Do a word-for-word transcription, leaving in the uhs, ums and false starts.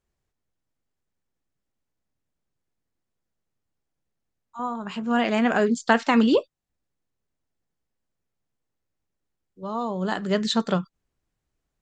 اه بحب ورق العنب قوي. انت بتعرفي تعمليه؟ واو، لا بجد شاطره.